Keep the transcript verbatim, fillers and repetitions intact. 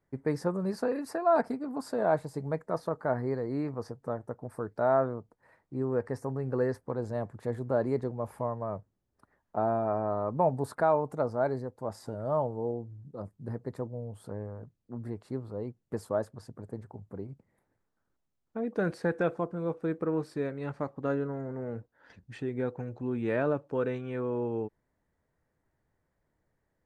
E pensando nisso aí, sei lá, o que que você acha, assim, como é que tá a sua carreira aí? Você tá, tá confortável? E o- a questão do inglês, por exemplo, te ajudaria de alguma forma a, bom, buscar outras áreas de atuação ou, ah, de repente, alguns eh, objetivos aí pessoais que você pretende cumprir? Ah, então, de certa forma, igual eu falei para você, a minha faculdade eu não, não não cheguei a concluir ela, porém eu